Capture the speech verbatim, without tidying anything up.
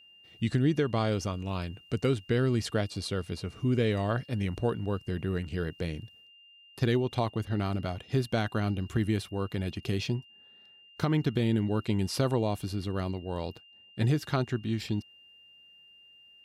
You can read their bios online, but those barely scratch the surface of who they are and the important work they're doing here at Bain. Today we'll talk with Hernan about his background and previous work in education, coming to Bain and working in several offices around the world, and his contributions.